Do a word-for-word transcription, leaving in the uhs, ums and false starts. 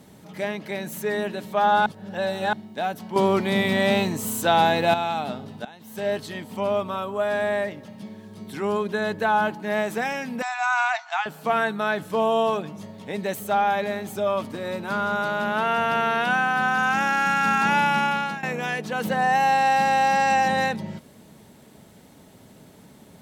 Can consider the fire that's burning inside out. I'm searching for my way through the darkness and the light. I'll find my voice in the silence of the night. I just am